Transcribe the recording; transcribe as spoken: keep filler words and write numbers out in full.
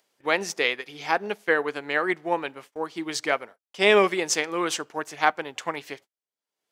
Wednesday that he had an affair with a married woman before he was governor. K M O V in Saint Louis reports it happened in twenty fifteen.